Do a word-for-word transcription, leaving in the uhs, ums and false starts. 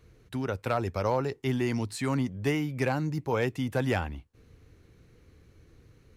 tra le parole e le emozioni dei grandi poeti italiani.